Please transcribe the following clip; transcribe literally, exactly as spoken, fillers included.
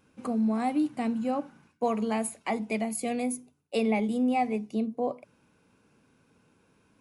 Como Abby cambió por las alteraciones en la línea de tiempo.